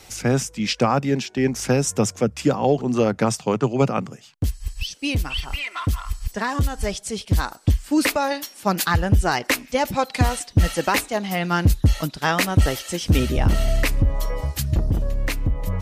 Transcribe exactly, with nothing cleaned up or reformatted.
fest, die Stadien stehen fest, das Quartier auch. Unser Gast heute, Robert Andrich. Spielmacher. Spielmacher. dreihundertsechzig Grad. Fußball von allen Seiten. Der Podcast mit Sebastian Hellmann und dreihundertsechzig Media.